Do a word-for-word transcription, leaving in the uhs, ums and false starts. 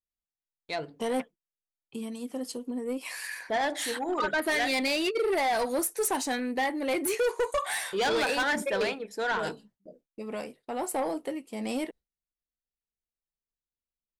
يلا. تلات. يعني ايه تلات شهور ميلادية؟ ثلاث شهور مثلا ثلاث يناير، اغسطس عشان ده عيد ميلادي. يلا وايه خمس فبراير. ثواني بسرعة. فبراير. فبراير خلاص اهو قلت لك يناير.